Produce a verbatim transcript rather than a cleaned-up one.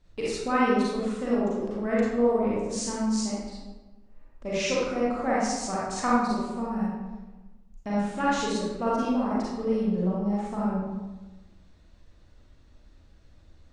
Its waves were filled with the red glory of the sunset. They shook their crests like tongues of fire, and flashes of bloody light gleamed along their foam.